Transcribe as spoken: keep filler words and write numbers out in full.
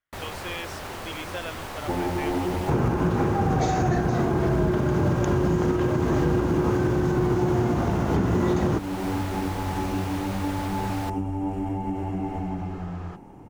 Entonces utiliza la luz para prender.